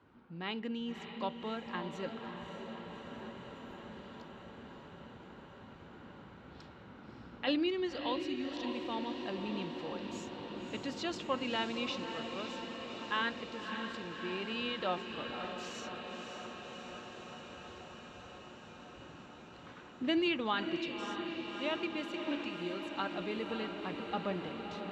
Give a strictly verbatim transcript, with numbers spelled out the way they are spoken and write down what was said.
manganese, copper, and zinc. Aluminium is also used in the form of aluminium foils. It is just for the lamination purpose and it is used in varied of products. Then the advantages. They are the basic materials are available in abundant.